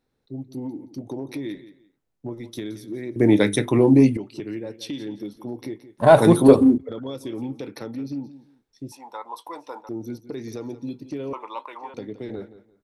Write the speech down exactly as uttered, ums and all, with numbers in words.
tú, tú, tú como que, como que quieres eh, venir aquí a Colombia y yo quiero ir a Chile, entonces como que Ah, casi como si justo. fuéramos a hacer un intercambio sin, sin, sin darnos cuenta. Entonces, precisamente yo te quiero devolver la pregunta, qué pena.